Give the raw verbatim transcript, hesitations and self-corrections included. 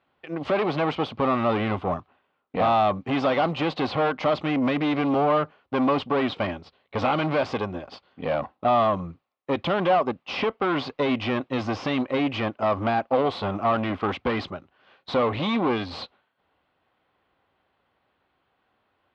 And Freddie was never supposed to put on another uniform. Yeah. Um, he's like, I'm just as hurt, trust me, maybe even more than most Braves fans, because I'm invested in this. Yeah. Um, it turned out that Chipper's agent is the same agent of Matt Olson, our new first baseman. So he was